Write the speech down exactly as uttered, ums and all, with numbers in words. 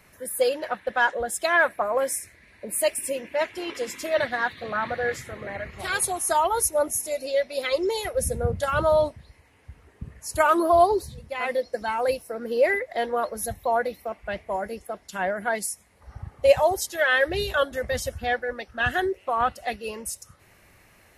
The scene of the Battle of Scarrofollis in sixteen fifty, just two and a half kilometres from Letterkenny. Castle Solis once stood here behind me. It was an O'Donnell stronghold. He guarded the valley from here in what was a forty foot by forty foot tower house. The Ulster Army under Bishop Herbert McMahon fought against